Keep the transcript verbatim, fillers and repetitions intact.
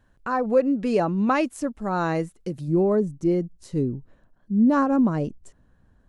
I wouldn't be a mite surprised if yours did too. Not a mite.